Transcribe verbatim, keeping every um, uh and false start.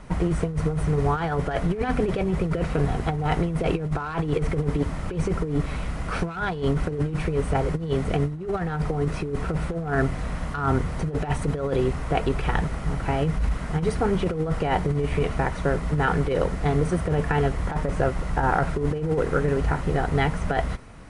these things once in a while, but you're not going to get anything good from them, and that means that your body is going to be basically crying for the nutrients that it needs, and you are not going to perform um, to the best ability that you can, okay? I just wanted you to look at the nutrient facts for Mountain Dew, and this is going to kind of preface of uh, our food label, what we're going to be talking about next, but